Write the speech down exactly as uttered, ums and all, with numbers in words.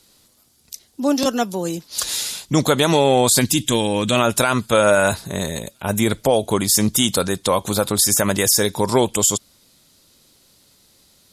Buongiorno a voi. Dunque abbiamo sentito Donald Trump eh, a dir poco risentito, ha detto, ha accusato il sistema di essere corrotto.